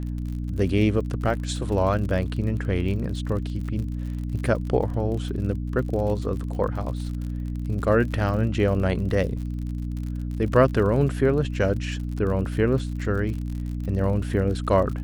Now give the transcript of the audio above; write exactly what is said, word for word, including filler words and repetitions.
They gave up the practice of law in banking and trading and storekeeping and cut portholes in the brick walls of the courthouse and guarded town and jail night and day. They brought their own fearless judge, their own fearless jury, and their own fearless guard.